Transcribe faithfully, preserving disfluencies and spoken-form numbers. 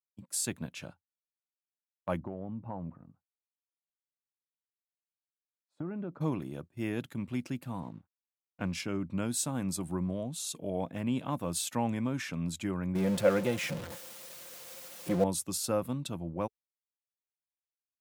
Signature by Gorm Palmgren. Surinder Kohli appeared completely calm and showed no signs of remorse or any other strong emotions during the interrogation. He was the servant of a well